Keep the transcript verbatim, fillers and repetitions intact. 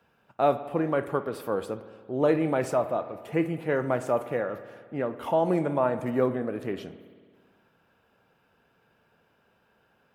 of putting my purpose first, of lighting myself up, of taking care of my self-care, of, you know, calming the mind through yoga and meditation.